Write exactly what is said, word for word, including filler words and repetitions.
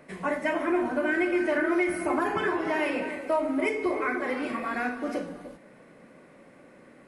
और जब हम भगवान के चरणों में समर्पण हो जाए तो मृत्यु आकर भी हमारा कुछ